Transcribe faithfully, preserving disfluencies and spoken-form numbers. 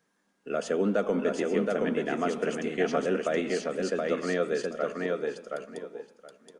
La segunda competición femenina más prestigiosa del país es el Torneo de Estrasburgo.